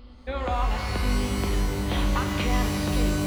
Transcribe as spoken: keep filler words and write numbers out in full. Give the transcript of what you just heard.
You're all I see. I can't escape.